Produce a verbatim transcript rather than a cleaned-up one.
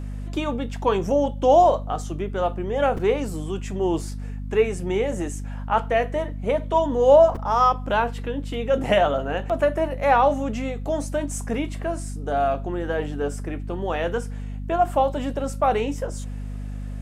Que o Bitcoin voltou a subir pela primeira vez nos últimos três meses, a Tether retomou a prática antiga dela, né? A Tether é alvo de constantes críticas da comunidade das criptomoedas pela falta de transparência